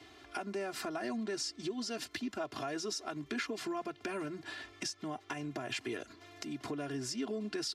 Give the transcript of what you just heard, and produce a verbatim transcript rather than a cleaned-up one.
An der Verleihung des Josef-Pieper-Preises an Bischof Robert Barron ist nur ein Beispiel. Die Polarisierung des